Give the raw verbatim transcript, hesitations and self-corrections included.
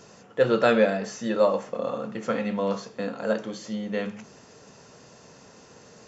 that's the time where I see a lot of uh different animals and I like to see them